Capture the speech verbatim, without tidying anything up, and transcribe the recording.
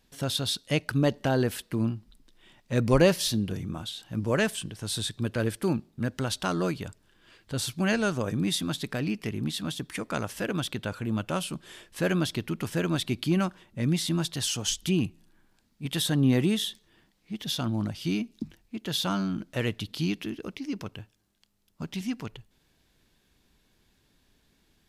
θα σας εκμεταλλευτούν. Εμπορεύσεντο ημάς, εμπορεύσονται, θα σας εκμεταλλευτούν με πλαστά λόγια. Θα σας πούνε έλα εδώ, εμείς είμαστε καλύτεροι, εμείς είμαστε πιο καλά, φέρε μας και τα χρήματά σου, φέρε μας και τούτο, φέρε μας και εκείνο, εμείς είμαστε σωστοί. Είτε σαν ιερείς, είτε σαν μοναχοί, είτε σαν αιρετικοί, είτε οτιδήποτε. Οτιδήποτε.